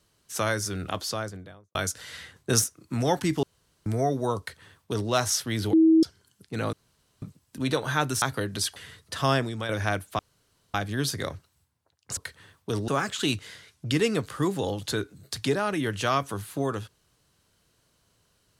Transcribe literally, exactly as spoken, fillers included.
size and upsize and downsize. There's more people, more work with less resources. You know, we don't have this accurate time we might have had five, five years ago. So actually getting approval to, to get out of your job for four to